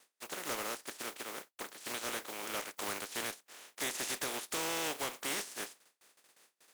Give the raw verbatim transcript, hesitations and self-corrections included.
Entonces la verdad es que sí lo quiero ver, porque sí me sale como de las recomendaciones que dice, si te gustó One Piece,